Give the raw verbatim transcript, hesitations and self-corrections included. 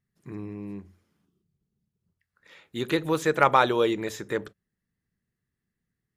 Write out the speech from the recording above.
Hum. E o que que você trabalhou aí nesse tempo?